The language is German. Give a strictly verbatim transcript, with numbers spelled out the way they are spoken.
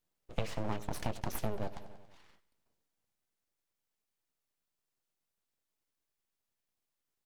wer schon weiß, was gleich passieren wird.